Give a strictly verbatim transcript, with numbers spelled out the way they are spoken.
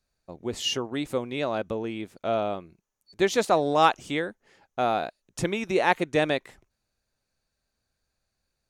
with Sharif O'Neal, I believe. Um, there's just a lot here. Uh, to me, the academic